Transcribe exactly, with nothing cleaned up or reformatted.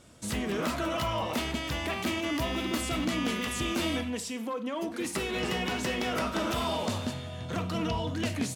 Силы рок-н-ролла, какие могут быть сомнения, ведь именно сегодня у Кристины день рождения. Рок-н-ролл, рок-н-ролл для Кристины.